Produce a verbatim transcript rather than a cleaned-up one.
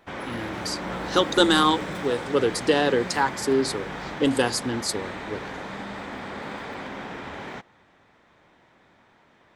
and help them out with whether it's debt or taxes or investments or whatever.